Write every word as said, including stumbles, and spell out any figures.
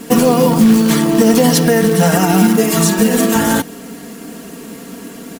De despertar, despertar.